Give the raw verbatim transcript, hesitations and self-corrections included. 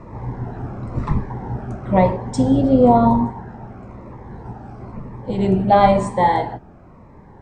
criteria, it implies that